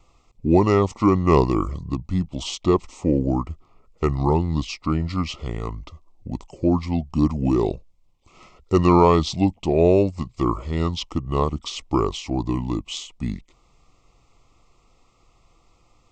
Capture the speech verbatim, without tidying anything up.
One after another the people stepped forward and wrung the stranger's hand with cordial goodwill, and their eyes looked all that their hands could not express or their lips speak.